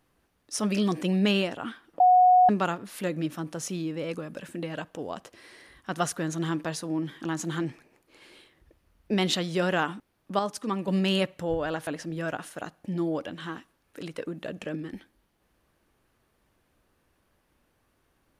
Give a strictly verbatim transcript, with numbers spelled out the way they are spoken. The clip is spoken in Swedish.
som vill någonting mera. Sen bara flög min fantasi iväg och jag började fundera på att, att vad skulle en sån här person eller en sån här människa göra? Vad skulle man gå med på eller för liksom göra för att nå den här lite udda drömmen?